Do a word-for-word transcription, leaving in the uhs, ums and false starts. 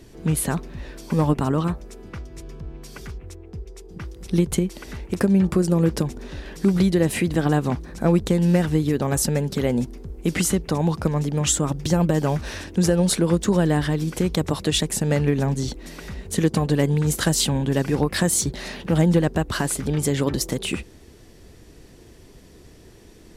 Mais ça, on en reparlera. L'été est comme une pause dans le temps, l'oubli de la fuite vers l'avant, un week-end merveilleux dans la semaine qu'est l'année. Et puis septembre, comme un dimanche soir bien badant, nous annonce le retour à la réalité qu'apporte chaque semaine le lundi. C'est le temps de l'administration, de la bureaucratie, le règne de la paperasse et des mises à jour de statut.